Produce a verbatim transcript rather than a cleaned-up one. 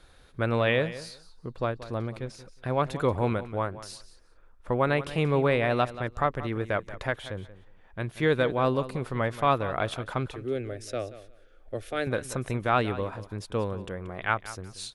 "Menelaus," replied Telemachus, "I want to go home at once. For when I came away I left my property without protection, and fear that while looking for my father I shall come to ruin myself, or find that something valuable has been stolen during my absence."